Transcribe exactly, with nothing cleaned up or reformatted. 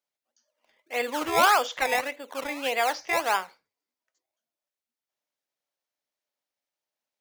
Helburua Euskal Herriko ikurrina irabaztea da.